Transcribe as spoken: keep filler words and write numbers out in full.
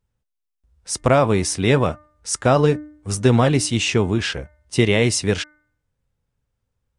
Справа и слева скалы вздымались еще выше, теряясь в вершинах.